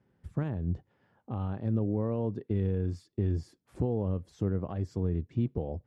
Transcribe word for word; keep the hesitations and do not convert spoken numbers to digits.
friend, uh, and the world is is full of sort of isolated people.